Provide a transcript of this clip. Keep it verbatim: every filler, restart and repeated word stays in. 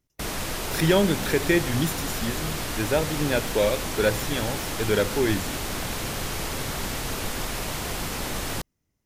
Triangle traitait du mysticisme, des arts divinatoires, de la science et de la poésie.